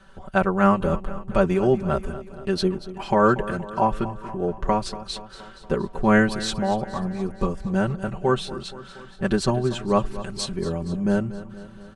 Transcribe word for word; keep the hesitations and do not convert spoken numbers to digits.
at a roundup by the old method is a hard and often cruel process that requires a small army of both men and horses, and is always rough and severe on the men,